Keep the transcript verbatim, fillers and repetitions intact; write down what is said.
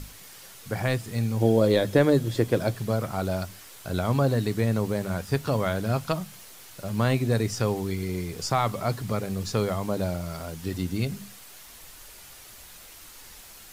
بحيث انه هو يعتمد بشكل اكبر على العملاء اللي بينه وبينها ثقة وعلاقة. ما يقدر يسوي، صعب اكبر انه يسوي عملاء جديدين.